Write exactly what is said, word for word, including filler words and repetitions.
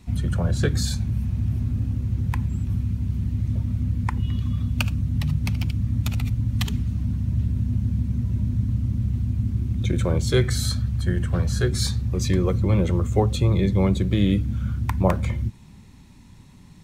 two twenty-six. two twenty-six, two twenty-six. Let's see who the lucky winner is. Number fourteen is going to be Mark.